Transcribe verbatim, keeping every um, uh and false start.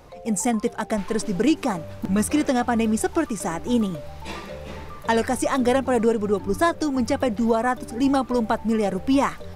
Insentif akan terus diberikan meski di tengah pandemi seperti saat ini. Alokasi anggaran pada dua ribu dua puluh satu mencapai dua ratus lima puluh empat miliar rupiah